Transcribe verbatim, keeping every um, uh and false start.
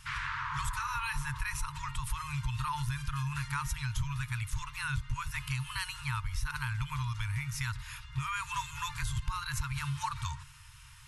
Los cadáveres de tres adultos fueron encontrados dentro de una casa en el sur de California después de que una niña avisara al número de emergencias nueve uno uno que sus padres habían muerto.